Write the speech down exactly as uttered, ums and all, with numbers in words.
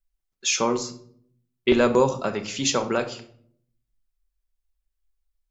Scholz élabore avec Fischer Black.